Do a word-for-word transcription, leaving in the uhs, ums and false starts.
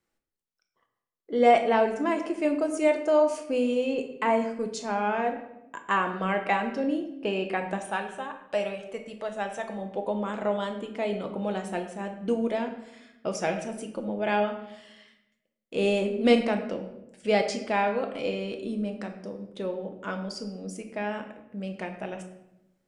La, la última vez que fui a un concierto fui a escuchar a Marc Anthony, que canta salsa, pero este tipo de salsa como un poco más romántica y no como la salsa dura o salsa así como brava. Eh, me encantó. Fui a Chicago eh, y me encantó. Yo amo su música, me encanta las